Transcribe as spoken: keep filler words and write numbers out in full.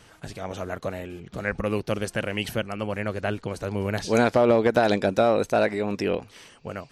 Así que vamos a hablar con el, con el productor de este remix, Fernando Moreno. ¿Qué tal? ¿Cómo estás? Muy buenas. Buenas, Pablo. ¿Qué tal? Encantado de estar aquí contigo. Bueno,